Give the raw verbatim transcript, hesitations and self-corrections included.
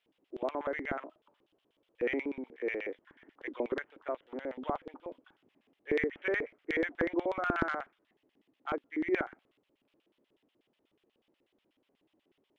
cubano-americano en eh, el Congreso de Estados Unidos en Washington. Eh, sé que tengo una actividad